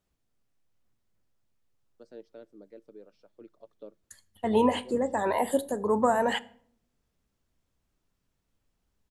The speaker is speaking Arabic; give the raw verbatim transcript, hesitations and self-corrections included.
مثلا يشتغل في المجال فبيرشحوا لك اكتر. خليني احكي لك عن اخر تجربة انا